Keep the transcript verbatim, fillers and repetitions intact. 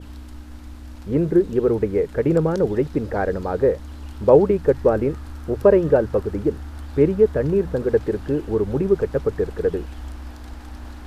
இன்று இவருடைய கடினமான உழைப்பின் காரணமாக பவுடி கட்வாலின் உப்பரைங்கால் பகுதியில் பெரிய தண்ணீர் சங்கடத்திற்கு ஒரு முடிவு கட்டப்பட்டிருக்கிறது.